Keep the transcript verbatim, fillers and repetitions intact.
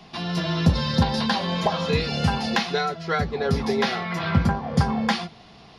See? It's now tracking everything out.